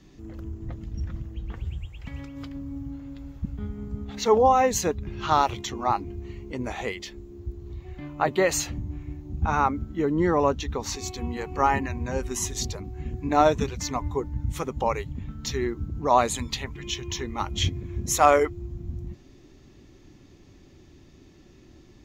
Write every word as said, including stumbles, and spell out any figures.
So why is it harder to run in the heat? I guess um, your neurological system, your brain and nervous system know that it's not good for the body to rise in temperature too much. So